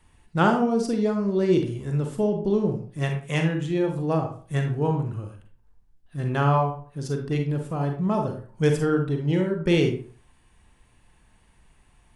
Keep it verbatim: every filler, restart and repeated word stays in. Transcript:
Now as a young lady in the full bloom and energy of love and womanhood, and now as a dignified mother with her demure babe.